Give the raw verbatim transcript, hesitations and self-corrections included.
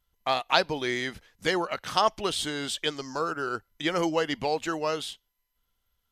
uh, I believe they were accomplices in the murder. You know who Whitey Bulger was?